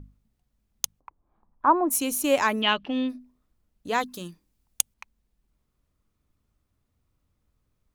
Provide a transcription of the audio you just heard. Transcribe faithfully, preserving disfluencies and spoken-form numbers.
Amu siesie anyakun yake.